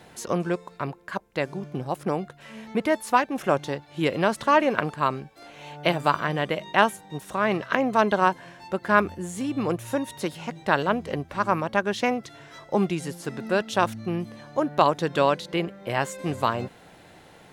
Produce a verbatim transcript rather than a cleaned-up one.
Das Unglück am Kap der Guten Hoffnung mit der zweiten Flotte hier in Australien ankam. Er war einer der ersten freien Einwanderer, bekam siebenundfünfzig Hektar Land in Parramatta geschenkt, um dieses zu bewirtschaften, und baute dort den ersten Wein.